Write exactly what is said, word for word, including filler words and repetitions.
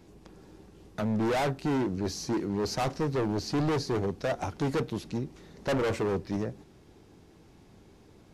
अंबिया की वसातत और वसीले से होता है, हकीकत उसकी तब रोशन होती है।